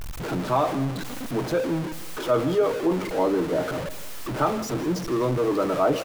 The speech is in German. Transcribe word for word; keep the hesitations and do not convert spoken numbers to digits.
Kantaten, Motetten, Klavier- und Orgelwerke. Bekannt sind insbesondere seine reichen